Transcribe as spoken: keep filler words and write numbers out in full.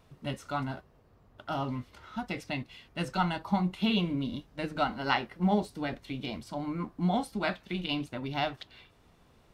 that's gonna um how to explain, that's gonna contain me, that's gonna, like most web three games. So m most web three games that we have